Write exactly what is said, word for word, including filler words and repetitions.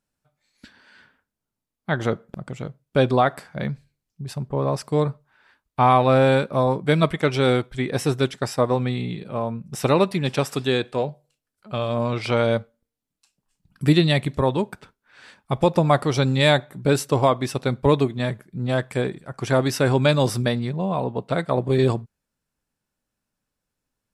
Takže akože bad luck, hej, by som povedal skôr. Ale uh, viem napríklad, že pri SSDčka sa veľmi, um, sa relatívne často deje to, uh, že vyjde nejaký produkt a potom akože nejak bez toho, aby sa ten produkt nejak, nejaké, akože aby sa jeho meno zmenilo, alebo tak, alebo jeho